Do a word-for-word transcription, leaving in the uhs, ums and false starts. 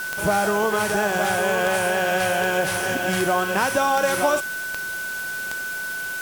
فر اومده ایران نداره